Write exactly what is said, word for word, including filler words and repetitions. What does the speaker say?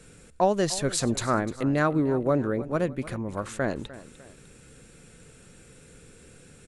All this took some time, and now we were wondering what had become of our friend.